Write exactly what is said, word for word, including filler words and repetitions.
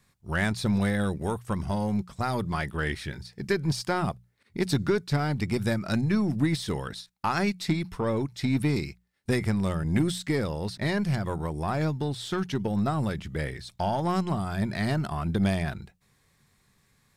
Ransomware, work from home, cloud migrations. It didn't stop. It's a good time to give them a new resource, I T Pro T V. They can learn new skills and have a reliable, searchable knowledge base, all online and on demand.